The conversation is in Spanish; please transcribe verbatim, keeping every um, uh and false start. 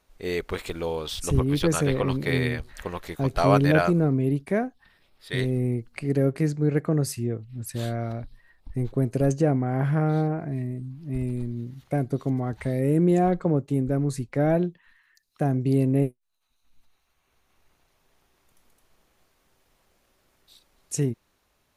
eh, pues que los, los Sí, pues profesionales con los en, que, en- con los que aquí contaban en eran, Latinoamérica sí, eh, creo que es muy reconocido. O sea, encuentras Yamaha en, en tanto como academia, como tienda musical, también eh, sí.